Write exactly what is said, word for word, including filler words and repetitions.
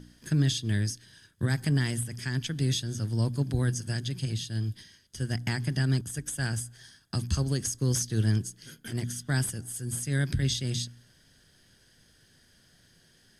Commissioners recognize the contributions of local boards of education to the academic success of public school students and express its sincere appreciation